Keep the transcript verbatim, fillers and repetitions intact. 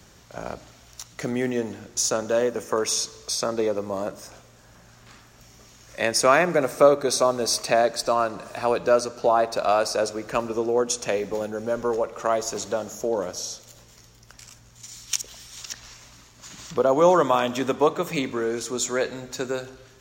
uh, Communion Sunday, the first Sunday of the month. And so I am going to focus on this text, on how it does apply to us as we come to the Lord's table and remember what Christ has done for us. But I will remind you, the book of Hebrews was written to the